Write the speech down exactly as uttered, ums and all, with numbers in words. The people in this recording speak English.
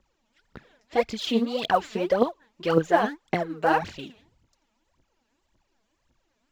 Fettuccine Alfredo, gyoza, and barfi.